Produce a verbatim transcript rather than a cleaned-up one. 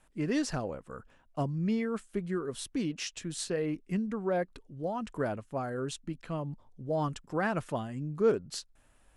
It is, however, a mere figure of speech to say indirect want gratifiers become want-gratifying goods.